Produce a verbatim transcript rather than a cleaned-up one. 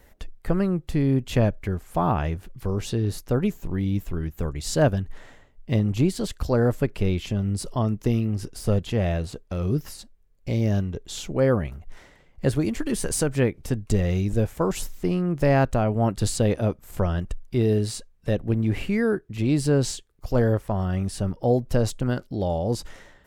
Coming to chapter five, verses thirty-three through thirty-seven, and Jesus' clarifications on things such as oaths and swearing. As we introduce that subject today, the first thing that I want to say up front is that when you hear Jesus clarifying some Old Testament laws,